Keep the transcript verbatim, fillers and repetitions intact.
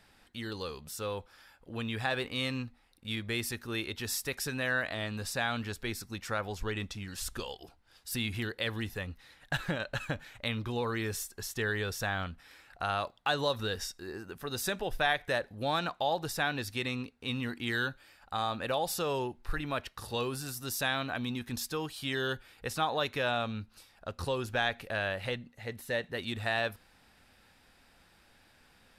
earlobe. So when you have it in, you basically, it just sticks in there and the sound just basically travels right into your skull. So you hear everything and glorious stereo sound. Uh, I love this for the simple fact that, one, all the sound is getting in your ear. Um, it also pretty much closes the sound. I mean, you can still hear. It's not like um, a closed back uh, head headset that you'd have.